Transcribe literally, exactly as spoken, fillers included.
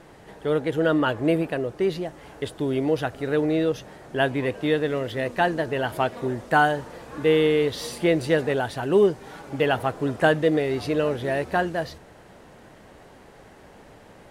Yo creo que es una magnífica noticia. Estuvimos aquí reunidos las directivas de la Universidad de Caldas, de la Facultad de Ciencias de la Salud, de la Facultad de Medicina de la Universidad de Caldas.